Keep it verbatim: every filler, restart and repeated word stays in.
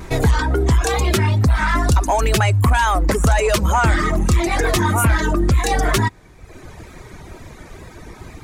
I'm owning my crown, cause I am her.